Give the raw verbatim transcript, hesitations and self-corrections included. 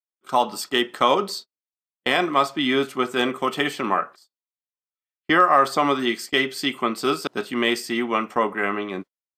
called escape codes and must be used within quotation marks. Here are some of the escape sequences that you may see when programming in